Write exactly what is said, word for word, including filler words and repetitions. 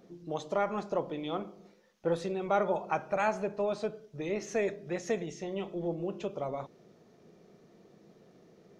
mostrar nuestra opinión, pero sin embargo, atrás de todo ese, de ese, de ese diseño hubo mucho trabajo.